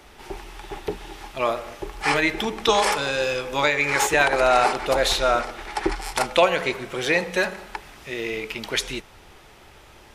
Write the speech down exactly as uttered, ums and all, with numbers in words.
Allora, prima di tutto eh, vorrei ringraziare la dottoressa D'Antonio che è qui presente e che in questi